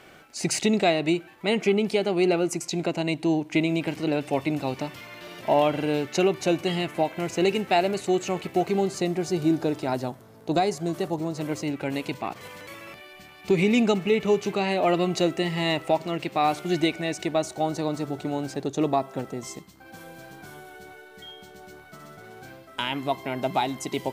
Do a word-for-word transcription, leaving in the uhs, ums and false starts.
Sixteen का है अभी, मैंने ट्रेनिंग किया था वही लेवल सिक्सटीन का था, नहीं तो ट्रेनिंग नहीं करता तो लेवल फोर्टीन का होता। और चलो अब चलते हैं फॉकनर से, लेकिन पहले मैं सोच रहा हूँ कि पोकेमॉन सेंटर से हील करके आ जाऊँ। तो गाइस मिलते हैं पोकेमॉन सेंटर से हील करने के बाद। तो हीलिंग कंप्लीट हो चुका है और अब हम चलते हैं फॉकनर के पास। मुझे देखना है इसके पास कौन से कौन से पोकेमॉन है, तो चलो बात करते हैं इससे। I am Faulkner the wild city